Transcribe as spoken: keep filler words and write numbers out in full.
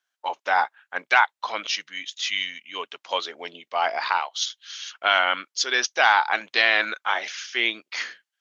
of that, and that contributes to your deposit when you buy a house. Um, so there's that, and then I think